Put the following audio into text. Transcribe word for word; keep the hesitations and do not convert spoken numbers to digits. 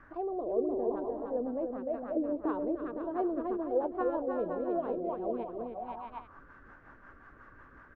ให้มึงบอกว่ามึงจะซักผ้าแล้วมึงไม่ซักไม่ซักมึงสาวไม่ซักก็ให้มึงให้มึงบอกว่าผ้ามึงเหม็นไม่ไหวแล้วไง